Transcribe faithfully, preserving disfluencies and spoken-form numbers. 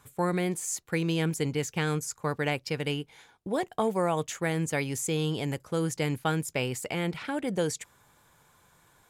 performance, premiums and discounts, corporate activity. What overall trends are you seeing in the closed-end fund space, and how did those